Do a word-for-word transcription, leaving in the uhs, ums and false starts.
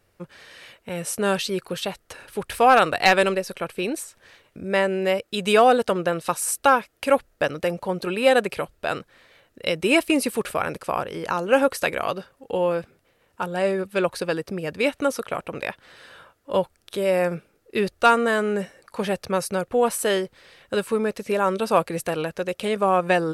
snörkikorsett fortfarande, även om det såklart finns. Men idealet om den fasta kroppen och den kontrollerade kroppen, det finns ju fortfarande kvar i allra högsta grad. Och alla är väl också väldigt medvetna såklart om det. Och eh, utan en korsett man snör på sig, ja, då får man ju till andra saker istället. Och det kan ju vara väldigt